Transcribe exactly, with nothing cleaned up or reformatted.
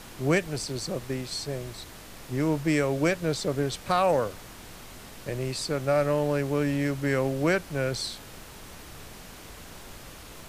witnesses of these things. You will be a witness of his power. And he said, not only will you be a witness